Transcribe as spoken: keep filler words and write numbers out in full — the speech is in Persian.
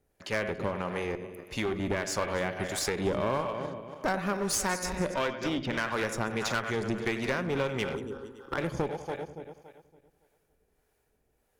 کرده کارنامه پی او دی در سالهای اخیر تو سری آ در همون سطح عادی که نهایت سهمیه چمپیونز لیگ بگیرن میلان میمونه. ولی خب